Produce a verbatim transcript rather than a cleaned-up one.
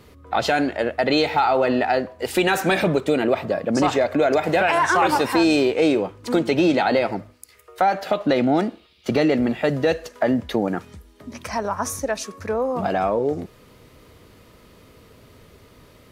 عشان الريحه او ال... في ناس ما يحبوا التونه لوحدها لما يجي ياكلوها لوحدها تحس في ايوه تكون ثقيله عليهم، فتحط ليمون تقلل من حده التونه. لك هالعصره شو برو. ولو